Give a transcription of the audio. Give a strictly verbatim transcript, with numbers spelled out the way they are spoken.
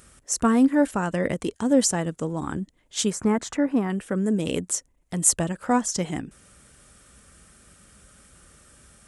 Spying her father at the other side of the lawn, she snatched her hand from the maid's and sped across to him.